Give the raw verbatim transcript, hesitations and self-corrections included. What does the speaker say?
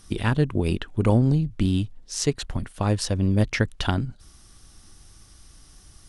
the added weight would only be six point five seven metric tons.